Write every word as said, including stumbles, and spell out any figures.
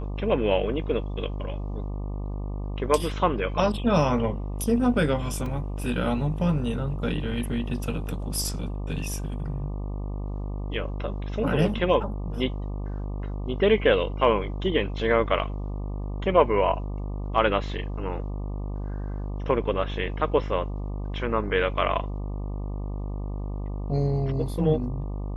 ケバブはお肉のことだから、ケバブサンドやから。あ、じゃあ、あの、ケバブが挟まってるあのパンになんかいろいろ入れたらタコスだったりする。いや、たそもそもケバブに似てるけど、多分起源違うから。ケバブはあれだし、あの、トルコだし、タコスは中南米だから、そもそも